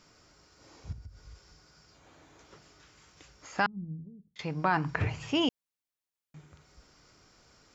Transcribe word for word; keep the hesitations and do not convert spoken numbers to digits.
Самый лучший банк России